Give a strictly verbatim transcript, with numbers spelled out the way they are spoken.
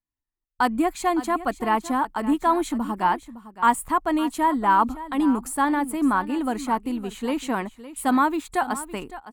अध्यक्षांच्या पत्राच्या अधिकांश भागात आस्थापनेच्या लाभ आणि नुकसानाचे मागील वर्षातील विश्लेषण समाविष्ट असते.